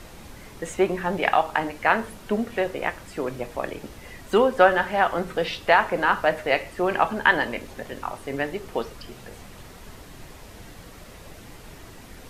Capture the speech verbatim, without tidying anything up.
Deswegen haben wir auch eine ganz dunkle Reaktion hier vorliegen. So soll nachher unsere Stärke-Nachweisreaktion auch in anderen Lebensmitteln aussehen, wenn sie positiv ist.